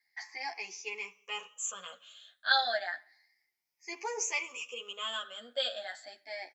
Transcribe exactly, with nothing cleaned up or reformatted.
aseo e higiene personal. Ahora, ¿se puede usar indiscriminadamente el aceite